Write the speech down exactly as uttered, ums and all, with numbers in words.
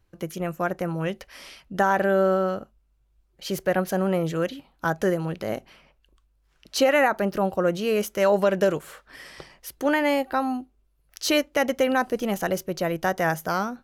te ținem foarte mult, dar și sperăm să nu ne înjuri atât de multe. Cererea pentru oncologie este over the roof. Spune-ne cam ce te-a determinat pe tine să alegi specialitatea asta